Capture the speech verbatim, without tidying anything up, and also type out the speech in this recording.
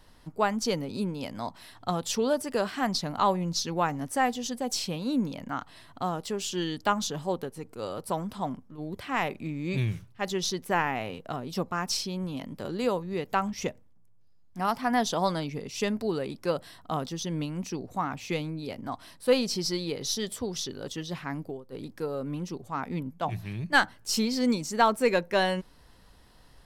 关键的一年哦，呃，除了这个汉城奥运之外呢，再来就是在前一年啊，呃，就是当时候的这个总统卢泰愚，嗯，他就是在呃一九八七年的六月当选。然后他那时候呢也宣布了一个呃就是民主化宣言哦，所以其实也是促使了就是韩国的一个民主化运动。嗯、那其实你知道这个跟